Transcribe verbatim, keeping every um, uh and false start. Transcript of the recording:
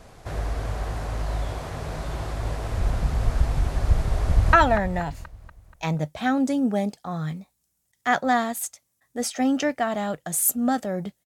I'll learn enough. And the pounding went on. At last, the stranger got out a smothered